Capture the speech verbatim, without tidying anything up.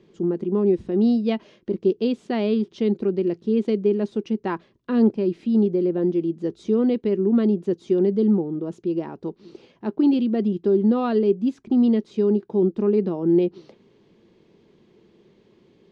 su matrimonio e famiglia, perché essa è il centro della Chiesa e della società, anche ai fini dell'evangelizzazione per l'umanizzazione del mondo, ha spiegato. Ha quindi ribadito il no alle discriminazioni contro le donne.